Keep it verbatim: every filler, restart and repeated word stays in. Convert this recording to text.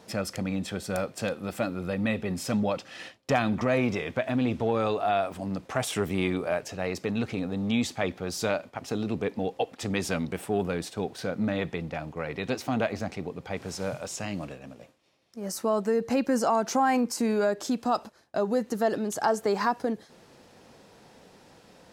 Details coming into us uh, to the fact that they may have been somewhat downgraded. But Emily Boyle uh, on the press review uh, today has been looking at the newspapers, uh, perhaps a little bit more optimism before those talks uh, may have been downgraded. Let's find out exactly what the papers uh, are saying on it, Emily. Yes, well, the papers are trying to uh, keep up uh, with developments as they happen.